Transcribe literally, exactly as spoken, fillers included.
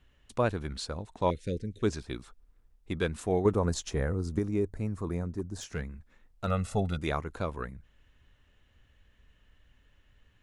In spite of himself, Clark felt inquisitive. He bent forward on his chair as Villiers painfully undid the string and unfolded the outer covering.